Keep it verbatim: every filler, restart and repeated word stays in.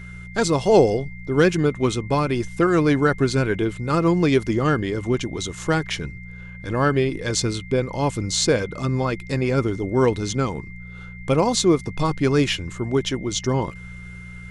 As a whole, the regiment was a body thoroughly representative not only of the army of which it was a fraction, an army, as has been often said, unlike any other the world has known, but also of the population from which it was drawn.